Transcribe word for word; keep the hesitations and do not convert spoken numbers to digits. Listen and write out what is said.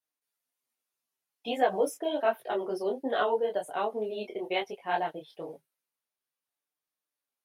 Dieser Muskel rafft am gesunden Auge das Augenlid in vertikaler Richtung.